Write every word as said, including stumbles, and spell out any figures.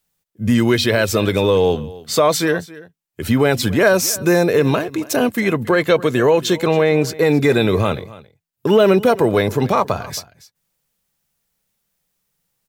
Do you wish you had something a little saucier? If you answered yes, then it might be time for you to break up with your old chicken wings and get a new honey. Lemon pepper wing from Popeyes.